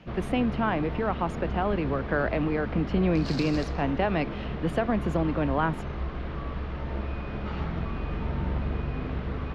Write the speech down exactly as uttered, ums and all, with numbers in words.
At the same time, if you're a hospitality worker and we are continuing to be in this pandemic, the severance is only going to last